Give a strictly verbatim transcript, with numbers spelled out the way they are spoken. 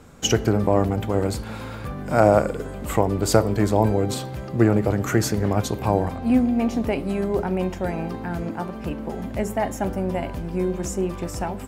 Restricted environment, whereas uh, from the seventies onwards, we only got increasing amounts of power. You mentioned that you are mentoring um, other people. Is that something that you received yourself?